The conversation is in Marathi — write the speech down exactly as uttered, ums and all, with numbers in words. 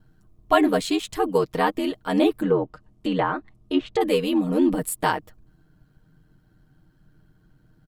पण वशिष्ठ गोत्रातील अनेक लोक तिला इष्टदेवी म्हणून भजतात.